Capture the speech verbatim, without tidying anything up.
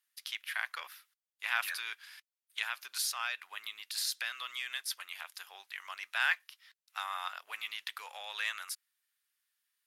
to keep track of. You have yeah. to you have to decide when you need to spend on units, when you have to hold your money back, uh, when you need to go all in and